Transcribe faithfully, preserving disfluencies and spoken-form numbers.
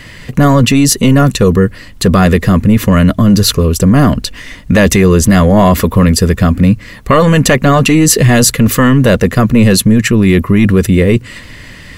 Technologies in October to buy the company for an undisclosed amount. That deal is now off, according to the company. Parliament Technologies has confirmed that the company has mutually agreed with E A